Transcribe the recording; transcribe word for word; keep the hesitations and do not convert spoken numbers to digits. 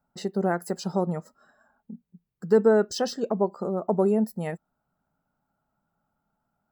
się tu reakcja przechodniów. Gdyby przeszli obok obojętnie,